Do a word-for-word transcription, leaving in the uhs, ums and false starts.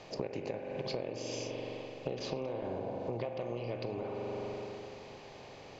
es gatita, o sea, es, es una gata muy gatuna.